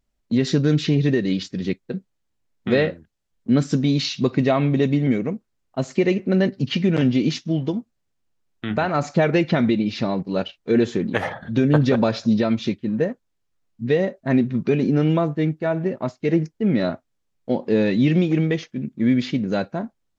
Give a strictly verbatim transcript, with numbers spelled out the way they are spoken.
yaşadığım şehri de değiştirecektim. Ve Hmm. nasıl bir iş bakacağımı bile bilmiyorum. Askere gitmeden iki gün önce iş buldum. Hı hı. Ben askerdeyken beni işe aldılar. Öyle söyleyeyim. Dönünce başlayacağım şekilde. Ve hani bu böyle inanılmaz denk geldi. Askere gittim ya. O e, yirmi yirmi beş gün gibi bir şeydi zaten.